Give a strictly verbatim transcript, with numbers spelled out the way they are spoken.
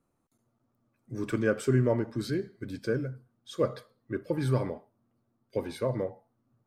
Vous tenez absolument à m'épouser ? me dit-elle. Soit, mais provisoirement. Provisoirement.